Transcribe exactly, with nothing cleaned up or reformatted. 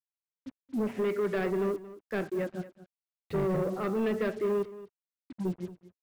अपने को डायग्नोज कर दिया था। तो अब मैं चाहती हूँ